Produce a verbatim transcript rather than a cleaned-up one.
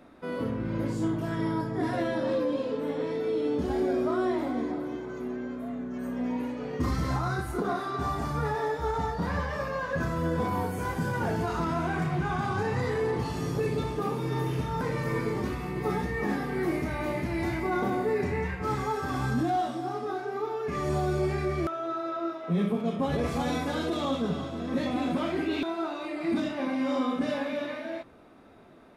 E pagkapay kay nanon,